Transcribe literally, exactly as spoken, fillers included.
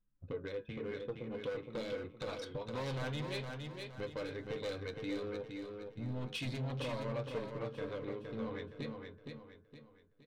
podría decir esto como todo el trasfondo del anime, anime, me parece que le has metido, metido muchísimo trabajo a las películas que has hablado últimamente.